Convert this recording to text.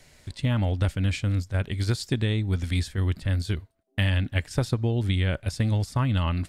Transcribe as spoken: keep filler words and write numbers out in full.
T Y A M L definitions that exist today with vSphere with Tanzu and accessible via a single sign-on